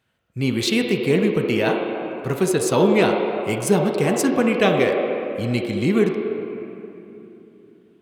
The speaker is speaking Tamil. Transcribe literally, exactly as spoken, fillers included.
நீ விஷயத்தை கேள்விப்பட்டியா? புரொஃபசர் சௌமியா எக்ஸாம கேன்சல் பண்ணிட்டாங்க. இன்னிக்கு லீவ் எடுத்